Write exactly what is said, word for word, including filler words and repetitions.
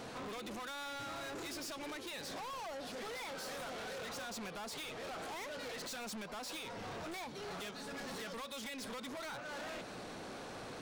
Πρώτη φορά είσαι σε αγωμαχίες? Όχι, πολλές. Έχεις ξανασυμμετάσχει? Ε? Έχεις ξανασυμμετάσχει? Ναι. Και, και πρώτος βγαίνεις πρώτη φορά?